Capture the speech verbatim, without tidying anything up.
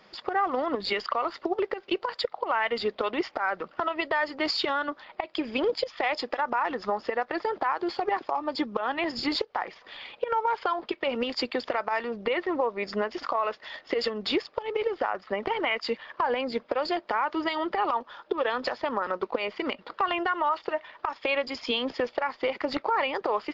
por alunos de escolas públicas e particulares de todo o estado. A novidade deste ano é que vinte e sete trabalhos vão ser apresentados sob a forma de banners digitais. Inovação que permite que os trabalhos desenvolvidos nas escolas sejam disponibilizados na internet, além de projetados em um telão durante a Semana do Conhecimento. Além da mostra, a Feira de Ciências traz cerca de quarenta oficinas